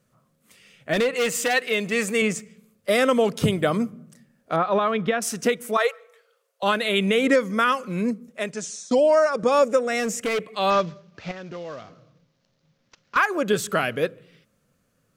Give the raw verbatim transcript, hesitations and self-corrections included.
And it is set in Disney's Animal Kingdom, uh, allowing guests to take flight on a native mountain and to soar above the landscape of Pandora. I would describe it